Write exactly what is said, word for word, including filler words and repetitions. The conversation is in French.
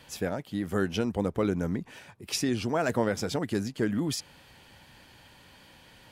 différent, qui est Virgin, pour ne pas le nommer, qui s'est joint à la conversation et qui a dit que lui aussi